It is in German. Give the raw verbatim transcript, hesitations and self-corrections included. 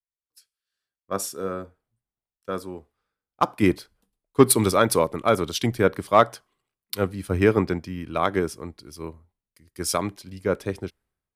was äh, da so abgeht. Kurz, um das einzuordnen. Also, das Stinktier hat gefragt, äh, wie verheerend denn die Lage ist und so gesamtligatechnisch